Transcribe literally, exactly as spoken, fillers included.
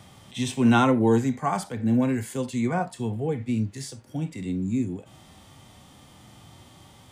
just were not a worthy prospect, and they wanted to filter you out to avoid being disappointed in you.